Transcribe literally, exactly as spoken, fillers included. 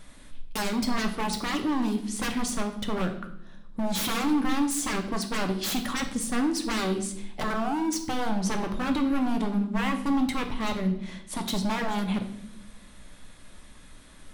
And Telephorus, bright and relief, set herself to work. When the shining glass silk was ready, she caught the sun's rays and the moon's beams on the point of her needle and wove them into a pattern such as no man had